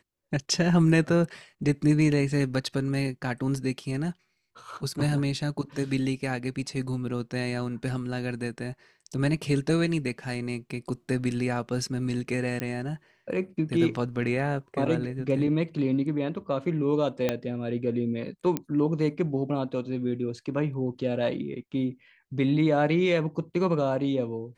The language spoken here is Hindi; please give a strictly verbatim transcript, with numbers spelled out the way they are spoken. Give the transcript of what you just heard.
अच्छा, हमने तो जितनी भी जैसे बचपन में कार्टून्स देखी है ना, उसमें हमेशा कुत्ते बिल्ली के आगे पीछे घूम रहे होते हैं या उन पे हमला कर देते हैं। तो मैंने खेलते हुए नहीं देखा इन्हें कि कुत्ते बिल्ली आपस में मिल के रह रहे हैं ना। अरे ये क्योंकि तो बहुत बढ़िया है आपके हमारे वाले जो थे। गली में क्लिनिक भी है, तो काफी लोग आते रहते हैं हमारी गली में, तो लोग देख के वो बनाते होते थे वीडियोस कि भाई हो क्या रहा है ये, कि बिल्ली आ रही है वो कुत्ते को भगा रही है वो।